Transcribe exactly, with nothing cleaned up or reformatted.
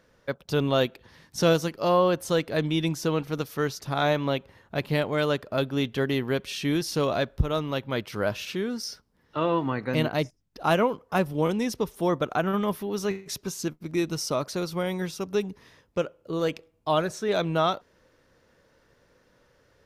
and like, so I was like, oh, it's like I'm meeting someone for the first time. Like I can't wear like ugly, dirty, ripped shoes. So I put on like my dress shoes. Oh my goodness. And I, I don't, I've worn these before, but I don't know if it was like specifically the socks I was wearing or something. But like, honestly, I'm not